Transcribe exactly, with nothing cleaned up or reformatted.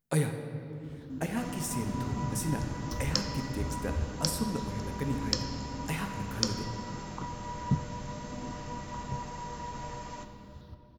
ꯑꯌꯥ! ꯑꯩꯍꯥꯛꯀꯤ ꯁꯦꯟ-ꯊꯨꯝ ꯑꯁꯤꯅ ꯑꯩꯍꯥꯛꯀꯤ ꯇꯦꯛꯁꯇ ꯑꯁꯨꯝꯅ ꯑꯣꯏꯍꯜꯂꯛꯀꯅꯤ ꯍꯥꯏꯅ ꯑꯩꯍꯥꯛꯅ ꯈꯜꯂꯨꯗꯦ꯫